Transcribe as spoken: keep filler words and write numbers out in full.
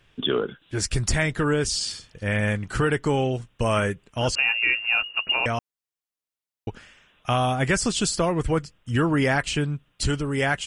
enjoyed it. Just cantankerous and critical, but also. Uh, I guess let's just start with what your reaction to the reaction